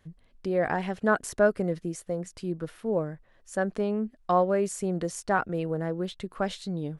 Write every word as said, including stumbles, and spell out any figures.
Dear, I have not spoken of these things to you before. Something always seemed to stop me when I wished to question you.